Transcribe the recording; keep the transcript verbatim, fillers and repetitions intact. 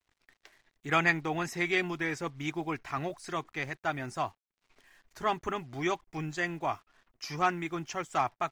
이런 행동은 세계 무대에서 미국을 당혹스럽게 했다면서 트럼프는 무역 분쟁과 주한미군 철수 압박